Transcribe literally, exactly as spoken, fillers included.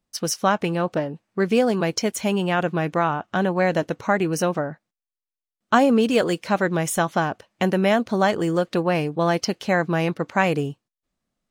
was flapping open, revealing my tits hanging out of my bra, unaware that the party was over. I immediately covered myself up, and the man politely looked away while I took care of my impropriety.